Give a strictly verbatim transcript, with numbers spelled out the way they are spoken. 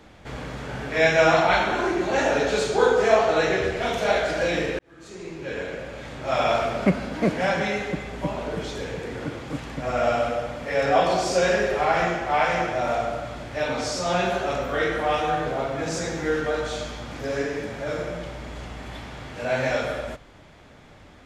And uh, I'm really glad it just worked out that I get to come back today for Team Day. Uh, happy Father's Day. Uh, and I'll just say, I, I uh, am a son of a great father who I'm missing very much today in heaven. And I have